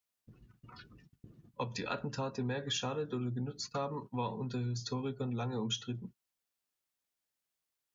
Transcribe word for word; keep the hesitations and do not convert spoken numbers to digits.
Ob die Attentate mehr geschadet oder genutzt haben, war unter Historikern lange umstritten.